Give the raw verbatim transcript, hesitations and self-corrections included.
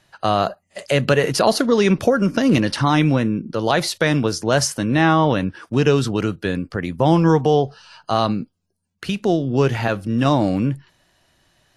Uh, and, but it's also a really important thing in a time when the lifespan was less than now and widows would have been pretty vulnerable. Um, people would have known